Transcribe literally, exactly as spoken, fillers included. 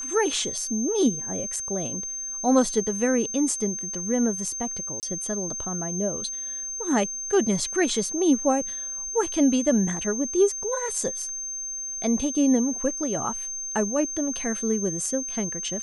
gracious me!" I exclaimed, almost at the very instant that the rim of the spectacles had settled upon my nose. "My goodness gracious me, why, what can be the matter with these glasses?" And taking them quickly off, I wiped them carefully with a silk handkerchief